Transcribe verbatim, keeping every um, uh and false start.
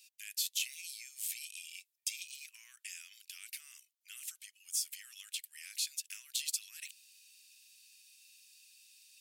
That's J U V E D E R M dot com. Not for people with severe allergic reactions, allergies to lighting.